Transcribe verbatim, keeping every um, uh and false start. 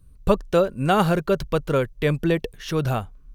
फक्त ना हरकत पत्र टेम्प्लेट शोधा.